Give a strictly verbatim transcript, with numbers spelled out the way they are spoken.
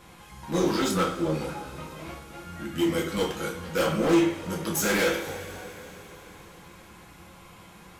Мы уже знакомы. Любимая кнопка «Домой» на подзарядку.